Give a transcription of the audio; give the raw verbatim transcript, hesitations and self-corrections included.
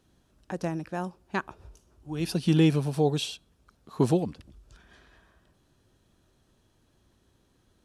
Uiteindelijk wel, ja. Hoe heeft dat je leven vervolgens gevormd?